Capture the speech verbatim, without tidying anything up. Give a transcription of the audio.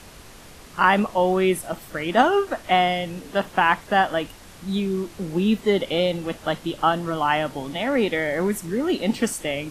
I'm always afraid of, and the fact that, like, you weaved it in with, like, the unreliable narrator, it was really interesting